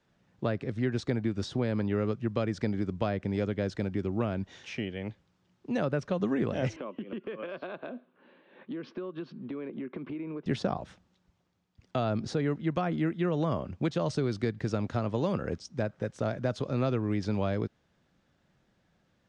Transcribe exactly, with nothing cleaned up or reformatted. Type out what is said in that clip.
Like, if you're just going to do the swim and your your buddy's going to do the bike and the other guy's going to do the run. Cheating. No, that's called the relay. That's called being a puss. You're still just doing it. You're competing with yourself. Um, so you're you're by you're you're alone, which also is good because I'm kind of a loner. It's that that's uh, that's another reason why it was.